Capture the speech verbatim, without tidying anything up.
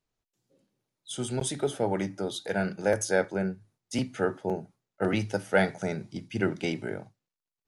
Sus músicos favoritos eran Led Zeppelin, Deep Purple, Aretha Franklin y Peter Gabriel.